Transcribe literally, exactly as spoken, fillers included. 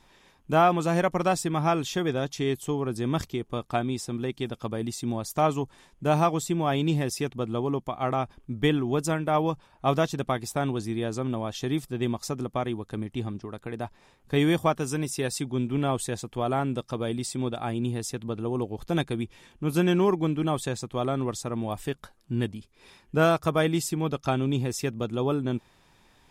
دا مظاهره پر داسې مهال شوې ده چې څو ورځې مخکې په قامي اسمبلی کې د قبایلي سیمو استازو د هغو سیمو آئیني حیثیت بدلولو په اړه بل وځنډاوه او دا چې د پاکستان وزیر اعظم نواز شریف د دې مقصد لپاره یوه کمیټي هم جوړه کړې ده. که یوې خواته ځینې سیاسي ګوندونه او سیاستوالان د قبایلي سیمو د آئیني حیثیت بدلولو غوښتنه کوي، نو ځینې نور ګوندونه او سیاستوالان ورسره موافق نه دي. د قبایلي سیمو د قانوني حیثیت بدلول نن